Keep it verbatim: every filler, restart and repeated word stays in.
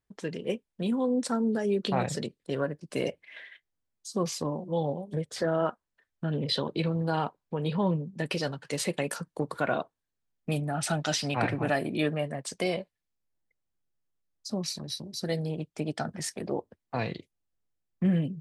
祭り、え、日本三大雪はい。祭りって言われてて、そうそう、もうめっちゃ、なんでしょう、いろんな、もう日本だけじゃなくて世界各国からみんな参加しに来るぐはいはい。らい有名なやつで、そうそうそう、それに行ってきたんですけど、はい。うん。